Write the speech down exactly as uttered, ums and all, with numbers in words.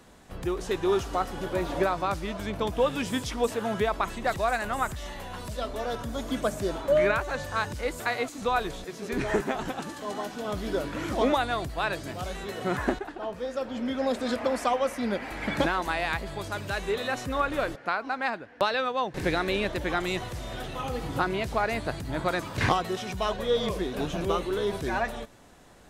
deu, cedeu o espaço aqui pra gente gravar vídeos, então todos os vídeos que vocês vão ver a partir de agora, né não, Max? A partir de agora é tudo aqui, parceiro. Graças a, esse, a esses olhos. Esses... Salvar uma vida. Uma não, várias, né? Várias vidas. Talvez a dos Migos não esteja tão salva assim, né? Não, mas a responsabilidade dele, ele assinou ali, ó. Ele tá na merda. Valeu, meu bom. Tem que pegar a minha, tem que pegar a minha. A minha é quarenta. A minha é quarenta. Ah, deixa os bagulho aí, filho. Deixa os bagulho aí, filho.